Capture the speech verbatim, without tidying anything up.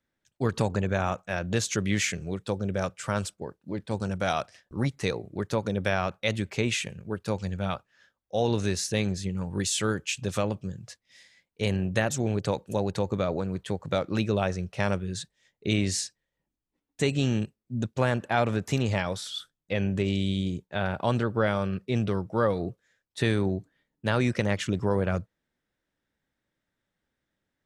We're talking about uh, distribution. We're talking about transport. We're talking about retail. We're talking about education. We're talking about all of these things, you know, research, development. And that's when we talk, what we talk about when we talk about legalizing cannabis is taking the plant out of the teeny house and the uh, underground indoor grow to now you can actually grow it out.